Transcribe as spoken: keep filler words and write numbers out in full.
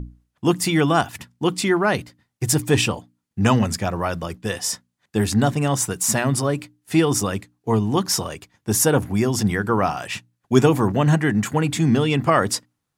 Look to your left. Look to your right. It's official. No one's got a ride like this. There's nothing else that sounds like, feels like, or looks like the set of wheels in your garage. With over one hundred twenty-two million parts,